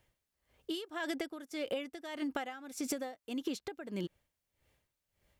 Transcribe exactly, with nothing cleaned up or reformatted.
ഈ ഭാഗത്തെക്കുറിച്ച് എഴുത്തുകാരൻ പരാമർശിച്ചത് എനിക്ക് ഇഷ്ടപ്പെടുന്നില്ല.